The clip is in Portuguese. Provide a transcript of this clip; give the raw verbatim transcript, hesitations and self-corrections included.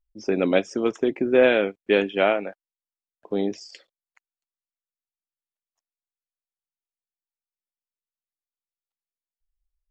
Isso, ainda mais se você quiser viajar, né? Com isso.